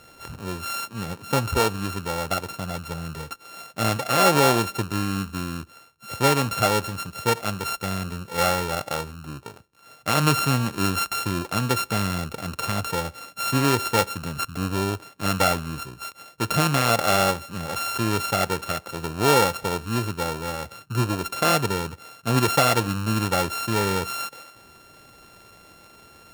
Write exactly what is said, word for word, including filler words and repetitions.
was, you know, some twelve years ago, that was when I joined it. And our role was to be the threat intelligence and threat understanding area of Google. Our mission is to understand and counter serious threats against Google and our users. It came out of, you know, a serious cyber attack called Aurora twelve years ago where Google was targeted, and we decided we needed a serious